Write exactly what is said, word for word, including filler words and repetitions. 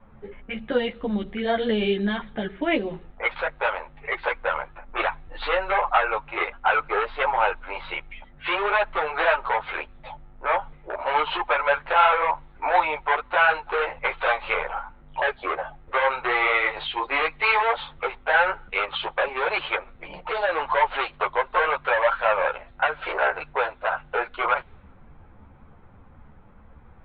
Esto es como tirarle nafta al fuego. Exactamente, exactamente. Mira, yendo a lo que a lo que decíamos al principio, figúrate un gran conflicto, ¿no? Un supermercado muy importante extranjero, cualquiera, donde sus directivos están en su país de origen y tienen un conflicto con todos los trabajadores. Al final de cuentas, el que va a